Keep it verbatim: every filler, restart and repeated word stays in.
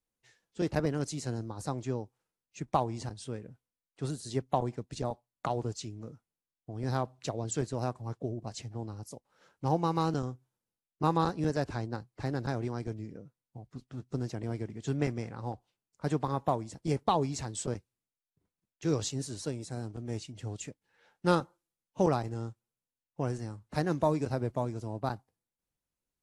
所以台北那个继承人马上就去报遗产税了，就是直接报一个比较高的金额哦，因为他要缴完税之后，他要赶快过户把钱都拿走。然后妈妈呢，妈妈因为在台南，台南她有另外一个女儿哦，不不不能讲另外一个女儿，就是妹妹，然后他就帮她报遗产，也报遗产税，就有行使剩余财产分配请求权。那后来呢？后来是怎样？台南包一个，台北包一个，怎么办？